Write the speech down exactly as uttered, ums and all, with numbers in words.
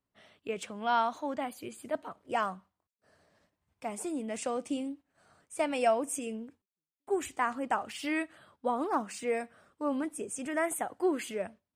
也成了后代学习的榜样。感谢您的收听，下面有请故事大会导师王老师为我们解析这段小故事。